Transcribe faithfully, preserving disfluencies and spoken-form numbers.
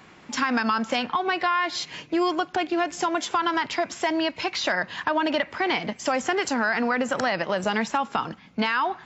time my mom saying, oh my gosh, you looked like you had so much fun on that trip, send me a picture. I want to get it printed. So I send it to her, and where does it live? It lives on her cell phone. Now,